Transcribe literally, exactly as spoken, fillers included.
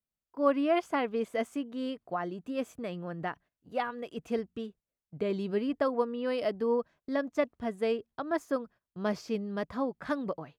Courier service ꯑꯁꯤꯒꯤ quality ꯑꯁꯤꯅ ꯑꯩꯉꯣꯟꯗ ꯌꯥꯝꯅ ꯏꯊꯤꯜ ꯄꯤ꯫ ꯗꯦꯂꯤꯚꯔꯤ ꯇꯧꯕ ꯃꯤꯑꯣꯏ ꯑꯗꯨ ꯂꯝꯆꯠ ꯐꯖꯩ ꯑꯃꯁꯨꯡ ꯃꯁꯤꯟ ꯃꯊꯧ ꯈꯪꯕ ꯑꯣꯏ꯫